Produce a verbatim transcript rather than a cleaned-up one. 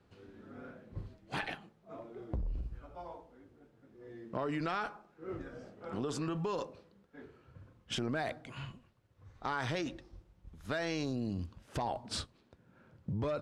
Wow. Are you not? Listen to the book. Shemack. I hate vain thoughts, but